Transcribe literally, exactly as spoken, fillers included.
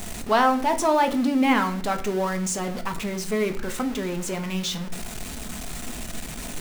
Well, that's all I can do now, Doctor Warren said after his very perfunctory examination.